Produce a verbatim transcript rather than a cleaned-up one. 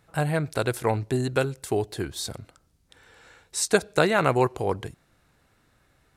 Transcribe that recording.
är hämtade från Bibel tvåtusen. Stötta gärna vår podd